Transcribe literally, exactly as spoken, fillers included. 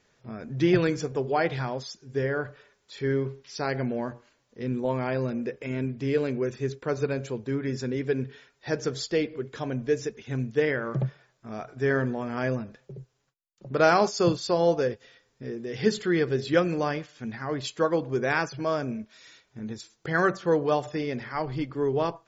uh, dealings of the White House there to Sagamore in Long Island and dealing with his presidential duties, and even heads of state would come and visit him there, uh, there in Long Island. But I also saw the the history of his young life and how he struggled with asthma, and and his parents were wealthy, and how he grew up